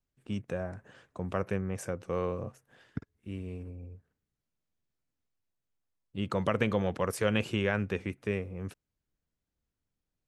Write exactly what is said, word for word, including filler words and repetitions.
quita, comparten mesa todos y, y comparten como porciones gigantes, ¿viste? En